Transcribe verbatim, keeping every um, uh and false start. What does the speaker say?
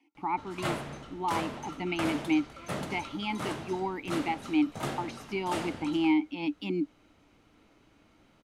property's life of the management, the hands of your investment are still with the hand in, in